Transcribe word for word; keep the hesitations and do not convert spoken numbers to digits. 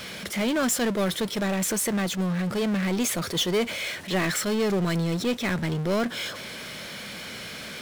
ترین آثار بارتوک که بر اساس مجموعه آهنگ‌های محلی ساخته شده رقص‌های رومانیاییه که اولین بار